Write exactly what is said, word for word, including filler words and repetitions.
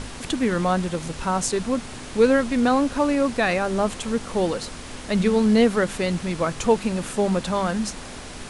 To be reminded of the past, Edward. Whether it be melancholy or gay, I love to recall it, and you will never offend me by talking of former times.